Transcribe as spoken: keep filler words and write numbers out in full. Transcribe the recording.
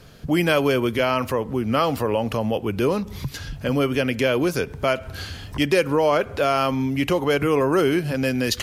We know where we're going for. We've known for a long time what we're doing and where we're going to go with it. But you're dead right. Um, you talk about Uluru and then there's